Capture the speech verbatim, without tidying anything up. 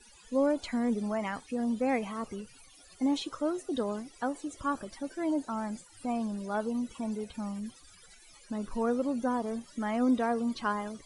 Laura turned and went out feeling very happy, and as she closed the door, Elsie's papa took her in his arms, saying in loving, tender tones, "My poor little daughter, my own darling child,